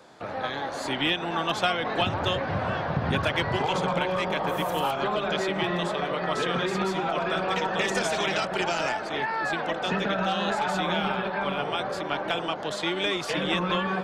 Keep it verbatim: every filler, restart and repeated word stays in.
Eh, si bien uno no sabe cuánto y hasta qué punto se practica este tipo de acontecimientos o de evacuaciones, es importante que todo esta seguridad siga, privada. Sí, es importante que todo se siga con la máxima calma posible y siguiendo